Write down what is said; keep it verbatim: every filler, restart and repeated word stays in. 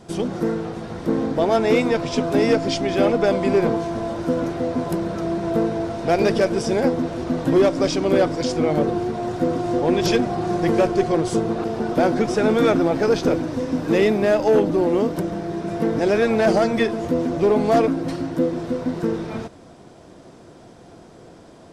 Bana neyin yakışıp neyi yakışmayacağını ben bilirim. Ben de kendisine bu yaklaşımını yaklaştıramadım. Onun için dikkatli konuşsun. Ben kırk senemi verdim arkadaşlar. Neyin ne olduğunu, nelerin ne hangi durumlar